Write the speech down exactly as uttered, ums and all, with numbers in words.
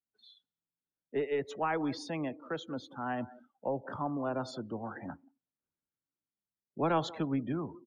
It's why we sing at Christmas time, "Oh, come, let us adore him." What else could we do?